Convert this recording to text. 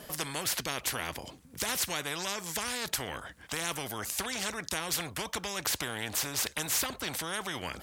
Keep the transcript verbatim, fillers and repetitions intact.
the most about travel. That's why they love Viator. They have over three hundred thousand bookable experiences and something for everyone.